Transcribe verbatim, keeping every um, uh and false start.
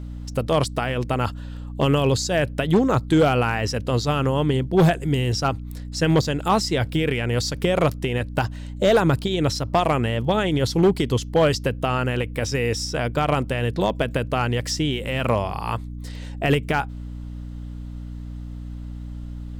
Sitä torstai-iltana on ollut se, että junatyöläiset on saanut omiin puhelimiinsa semmoisen asiakirjan, jossa kerrottiin, että elämä Kiinassa paranee vain, jos lukitus poistetaan, eli siis karanteenit lopetetaan ja Xi eroaa. Eli